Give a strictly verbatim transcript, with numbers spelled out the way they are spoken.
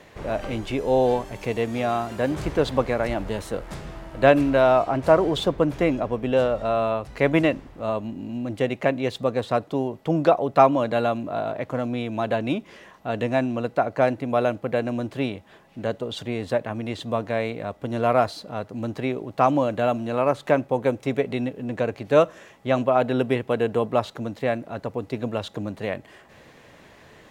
N G O, akademia dan kita sebagai rakyat biasa. Dan uh, antara usaha penting apabila uh, Kabinet uh, menjadikan ia sebagai satu tunggak utama dalam uh, ekonomi madani uh, dengan meletakkan Timbalan Perdana Menteri Datuk Seri Zahid Hamidi sebagai uh, penyelaras uh, menteri utama dalam menyelaraskan program T V E T di negara kita yang berada lebih daripada dua belas kementerian ataupun tiga belas kementerian.